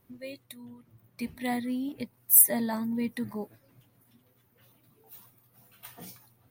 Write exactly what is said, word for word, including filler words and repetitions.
Way to Tipperary, it's a long way to go.